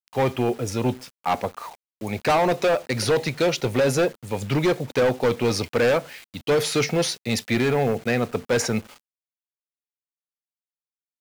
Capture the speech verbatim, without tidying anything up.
който е за Рут. А пък уникалната екзотика ще влезе в другия коктейл, който е за Прея и той всъщност е инспириран от нейната песен